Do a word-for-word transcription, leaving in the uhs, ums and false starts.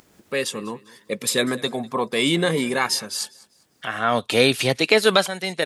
peso, ¿no? Especialmente con proteínas y grasas. Ah, ok. Fíjate que eso es bastante interesante.